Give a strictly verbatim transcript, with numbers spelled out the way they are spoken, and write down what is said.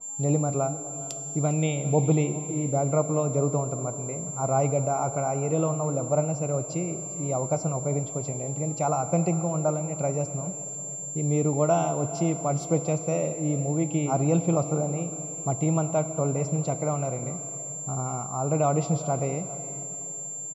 నెల్లిమర్ల ఇవన్నీ బొబ్బిలి ఈ బ్యాక్డ్రాప్లో జరుగుతూ ఉంటుందన్నమాట అండి. ఆ రాయిగడ్డ అక్కడ ఆ ఏరియాలో ఉన్న వాళ్ళు ఎవరైనా సరే వచ్చి ఈ అవకాశాన్ని ఉపయోగించుకోవచ్చండి. ఎందుకంటే చాలా అథెంటిక్గా ఉండాలని ట్రై చేస్తున్నాం. ఈ మీరు కూడా వచ్చి పార్టిసిపేట్ చేస్తే ఈ మూవీకి ఆ రియల్ ఫీల్ వస్తుందని మా టీం అంతా ట్వెల్వ్ డేస్ నుంచి అక్కడే ఉన్నారండి. ఆల్రెడీ ఆడిషన్ స్టార్ట్ అయ్యాయి.